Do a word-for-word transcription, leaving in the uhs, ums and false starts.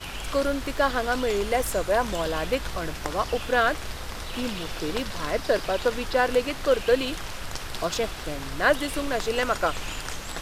करून तिका हांगा मेळिल्ल्या सगळ्या मोलादीक अणभवा उपरांत ती मुखेली भायर सरपाचो विचार लेगीत करतली अशें केन्नाच दिसूंक नाशिल्लें म्हाका.